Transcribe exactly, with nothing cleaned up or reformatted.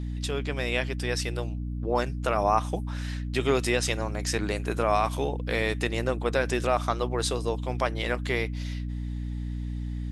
El hecho de que me digas que estoy haciendo un buen trabajo, yo creo que estoy haciendo un excelente trabajo, eh, teniendo en cuenta que estoy trabajando por esos dos compañeros que